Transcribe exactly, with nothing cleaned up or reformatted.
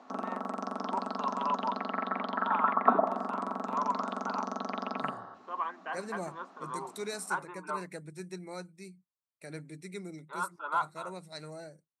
يا ابني ما الدكتور يا اسطى، الدكاتره اللي كانت بتدي المواد دي كانت بتيجي من القسم بتاع كهرباء في حلوان.